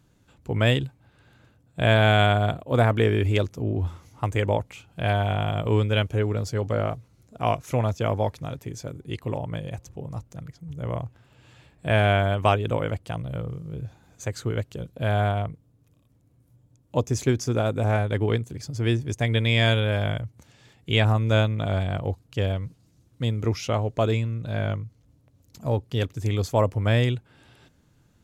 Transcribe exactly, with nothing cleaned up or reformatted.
på mail. Eh, och det här blev ju helt ohanterbart. Eh, och under den perioden så jobbade jag ja, från att jag vaknade tills jag gick och la mig ett på natten. Liksom. Det var eh, varje dag i veckan, eh, sex, sju veckor. Eh, och till slut så där, det här det går inte. Liksom. Så vi, vi stängde ner eh, e-handeln eh, och eh, min brorsa hoppade in eh, och hjälpte till att svara på mail.